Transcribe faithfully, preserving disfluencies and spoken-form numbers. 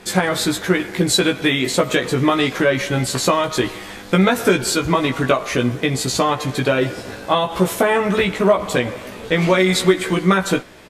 This House has considered the subject of money creation and society. The methods of money production in society today are profoundly corrupting in ways which would matter